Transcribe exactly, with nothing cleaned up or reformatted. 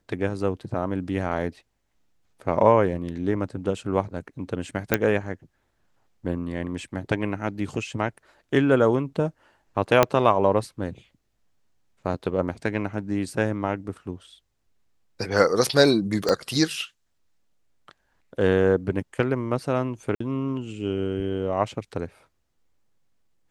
جاهزة وتتعامل بيها عادي. فاه يعني ليه ما تبدأش لوحدك؟ انت مش محتاج اي حاجة، من يعني مش محتاج ان حد يخش معاك، الا لو انت هتعطل على راس مال، فهتبقى محتاج ان حد يساهم معاك بفلوس. طيب راس مال بيبقى كتير؟ أه بنتكلم مثلا في رينج آه، عشر تلاف.